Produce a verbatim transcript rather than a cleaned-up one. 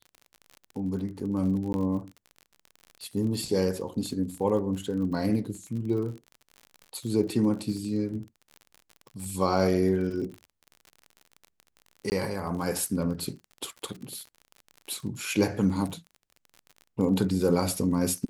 unbedingt immer nur, ich will mich ja jetzt auch nicht in den Vordergrund stellen und meine Gefühle zu sehr thematisieren, weil er ja am meisten damit zu, zu, zu schleppen hat oder unter dieser Last am meisten